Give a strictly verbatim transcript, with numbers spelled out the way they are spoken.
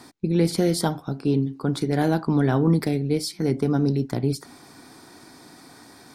Iglesia de San Joaquín, considerada como la única iglesia de tema militarista de España.